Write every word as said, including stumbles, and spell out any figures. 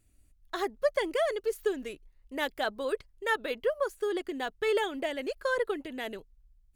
అద్భుతంగా అనిపిస్తూంది! నా కప్బోర్డ్ నా బెడ్రూమ్ వస్తువులకు నప్పేలా ఉండాలని కోరుకుంటున్నాను.